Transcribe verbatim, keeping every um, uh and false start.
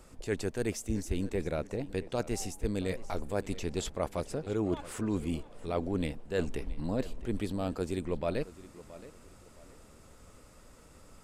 Cercetări extinse integrate pe toate sistemele acvatice de suprafață, râuri, fluvii, lagune, delte, mări, prin prisma încălzirii globale.